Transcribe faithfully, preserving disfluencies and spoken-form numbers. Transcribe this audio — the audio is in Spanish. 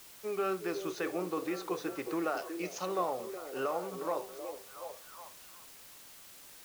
El single de su segundo disco se titula It's a Long, Long Road.